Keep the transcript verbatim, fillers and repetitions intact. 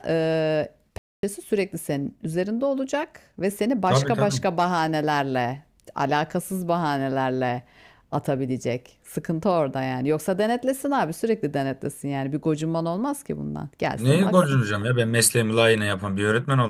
e, pençesi sürekli senin üzerinde olacak ve seni Tabii başka tabii. başka bahanelerle, alakasız bahanelerle atabilecek. Sıkıntı orada yani. Yoksa denetlesin abi, sürekli denetlesin yani. Bir gocunman olmaz ki bundan. Gelsin Neyi bak. gocunacağım ya? Ben mesleğimi layığıyla yapan bir öğretmen oldum.